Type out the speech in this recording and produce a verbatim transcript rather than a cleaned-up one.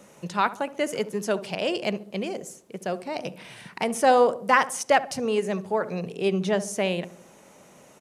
talk like this, it's, it's okay, and it is, it's okay. And so that step to me is important in just saying,